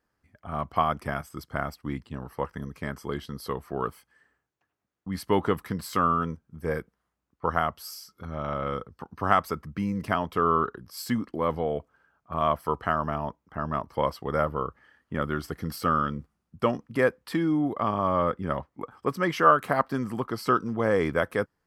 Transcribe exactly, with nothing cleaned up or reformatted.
uh, podcast this past week, you know, reflecting on the cancellation and so forth, we spoke of concern that perhaps, uh, p- perhaps at the bean counter suit level uh, for Paramount, Paramount Plus, whatever, you know, there's the concern. Don't get too, uh, you know, let's make sure our captains look a certain way. That gets